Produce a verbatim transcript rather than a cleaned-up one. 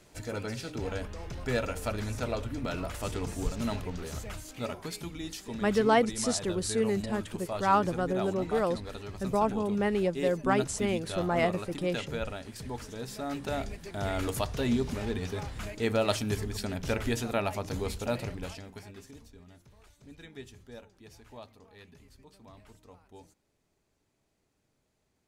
Caricare l'agganciatore per far diventare l'auto più bella, fatelo pure, non è un problema. Allora, questo glitch, come My delighted sister was soon in touch with a crowd of other little girls and brought home many of their bright sayings for my edification. Per Xbox trecentosessanta eh, l'ho fatta io, come vedete, e ve la lascio in descrizione. Per P S tre l'ha fatta Ghost Operator, vi lascio questa in descrizione. Mentre invece per P S quattro ed Xbox One purtroppo